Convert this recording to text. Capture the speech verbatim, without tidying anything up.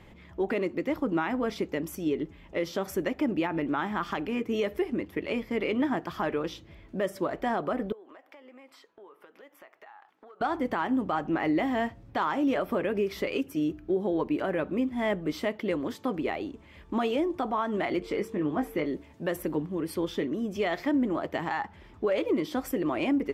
وكانت بتاخد معاه ورشة تمثيل. الشخص ده كان بيعمل معاها حاجات هي فهمت في الآخر إنها تحرش، بس وقتها برضو ما اتكلمتش وفضلت ساكتة. وبعدت عنه بعد ما قال لها تعالي أفرجك شقتي وهو بيقرب منها بشكل مش طبيعي. ميان طبعا ما قالتش اسم الممثل، بس جمهور السوشيال ميديا خمن وقتها وقال إن الشخص اللي ميان بت